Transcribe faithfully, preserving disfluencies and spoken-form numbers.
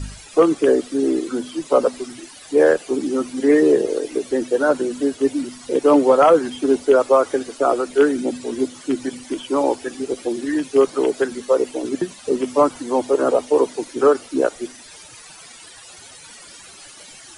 comme qui a été reçu par la police pour inaugurer euh, le quinquennat des deux élus. Et donc voilà, je suis resté là-bas quelques temps avec eux, ils m'ont posé toutes les questions auxquelles j'ai répondu, d'autres auxquelles je n'ai pas répondu. Et je pense qu'ils vont faire un rapport au procureur qui a pris.